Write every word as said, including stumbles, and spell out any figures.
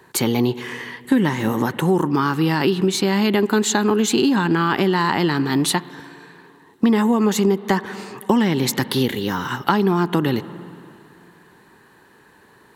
Itselleni, kyllä he ovat hurmaavia ihmisiä, heidän kanssaan olisi ihanaa elää elämänsä. Minä huomasin, että oleellista kirjaa, ainoa todellista